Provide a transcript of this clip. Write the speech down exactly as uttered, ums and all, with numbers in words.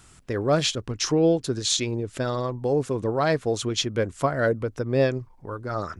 They rushed a patrol to the scene and found both of the rifles which had been fired, but the men were gone.